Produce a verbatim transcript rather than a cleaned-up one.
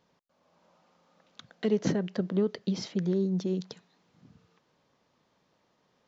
рецепты блюд из филе индейки